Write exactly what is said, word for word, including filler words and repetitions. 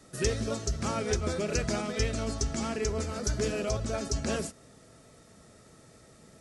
Zito, abierto corre caminos, arriba unas piedrotas.